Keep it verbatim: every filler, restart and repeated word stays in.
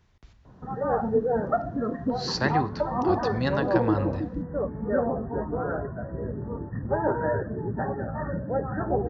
салют отмена команды